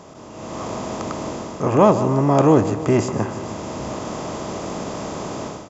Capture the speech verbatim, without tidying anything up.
роза на морозе песня